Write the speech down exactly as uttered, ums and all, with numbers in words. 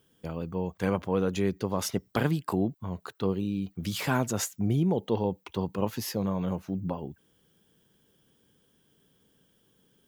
Lebo treba povedať, že je to vlastne prvý klub, ktorý vychádza mimo toho, toho profesionálneho futbalu.